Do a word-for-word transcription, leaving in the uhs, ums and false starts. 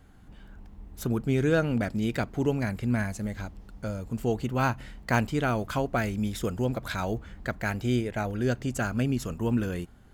สมมติมีเรื่องแบบนี้กับผู้ร่วมงานขึ้นมาใช่ไหมครับเอ่อคุณโฟคิดว่าการที่เราเข้าไปมีส่วนร่วมกับเขากับการที่เราเลือกที่จะไม่มีส่วนร่วมเลย